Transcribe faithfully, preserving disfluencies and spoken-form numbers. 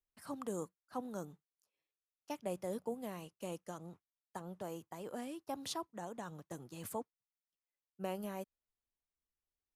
Không được, không ngừng. Các đệ tử của Ngài kề cận, tận tụy tẩy uế chăm sóc đỡ đần từng giây phút. Mẹ Ngài